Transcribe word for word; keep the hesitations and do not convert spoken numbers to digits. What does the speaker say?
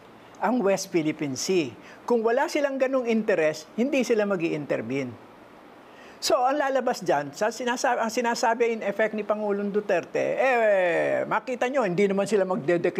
ang West Philippine Sea. Kung wala silang ganung interest, hindi sila mag-i-intervene. So, ang lalabas dyan, sa sinasabi, ang sinasabi in effect ni Pangulong Duterte, eh, makita nyo, hindi naman sila magdedeclare